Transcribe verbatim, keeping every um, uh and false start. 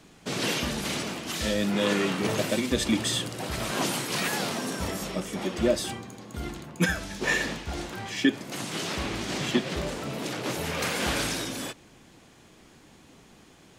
en eh, Yucatán Slips. I think it, yes. Shit. Shit.